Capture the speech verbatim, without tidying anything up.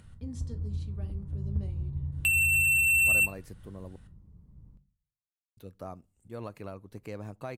Instantly she rang for the maid. Paremmalla itsetunnolla tota, jollakin lailla, kun tekee vähän kaikkea